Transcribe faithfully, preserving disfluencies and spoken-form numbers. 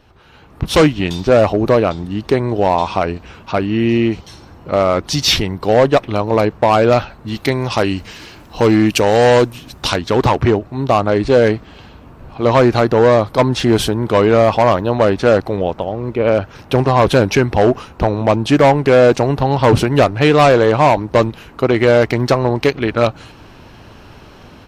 雖然即係好多人已經話係喺誒之前嗰一兩個禮拜啦，已經係去咗提早投票，咁但係即係你可以睇到啦，今次嘅選舉啦，可能因為即係共和黨嘅總統候選人川普同民主黨嘅總統候選人希拉里·克林頓佢哋嘅競爭咁激烈啦。